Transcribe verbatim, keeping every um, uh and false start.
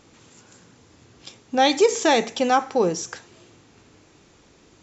найди сайт кинопоиск